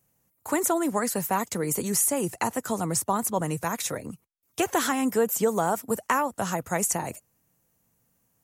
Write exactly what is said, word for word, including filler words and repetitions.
Quince only works with factories that use safe, ethical, and responsible manufacturing. Get the high-end goods you'll love without the high price tag.